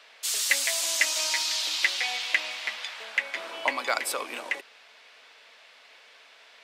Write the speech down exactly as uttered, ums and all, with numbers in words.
Oh my God, so, you know,